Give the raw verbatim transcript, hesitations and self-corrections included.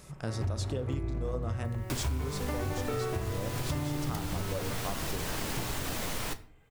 Altså, der sker virkelig noget, når han beslutter sig for, at du skal spille. Ja, præcis, så tager han bare bolden frem til.